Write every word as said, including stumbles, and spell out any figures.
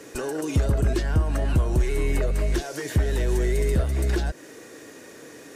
Low, yeah, but now I'm on my way up. I've been feeling way up.